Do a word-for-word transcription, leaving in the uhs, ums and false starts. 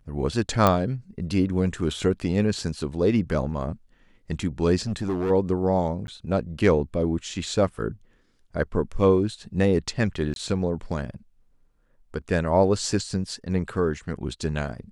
There was a time, indeed, when to assert the innocence of Lady Belmont, and to blazon to the world the wrongs, not guilt, by which she suffered, I proposed, nay, attempted a similar plan. But then all assistance and encouragement was denied.